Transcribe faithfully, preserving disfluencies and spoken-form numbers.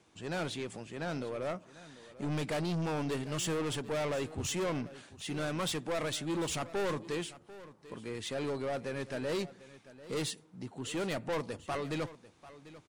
funcionar, sigue funcionando, ¿verdad? Y un mecanismo donde no solo se puede dar la discusión, sino además se pueda recibir los aportes, porque si algo que va a tener esta ley es discusión y aportes. Para de los